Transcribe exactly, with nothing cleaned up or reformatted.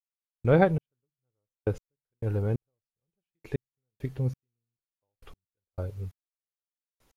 Neuheiten des Tests können Elemente aus den unterschiedlichsten Entwicklungslinien des Brauchtums enthalten.